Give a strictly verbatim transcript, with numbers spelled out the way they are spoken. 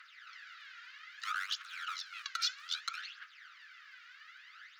Дорожная разметка с музыкой.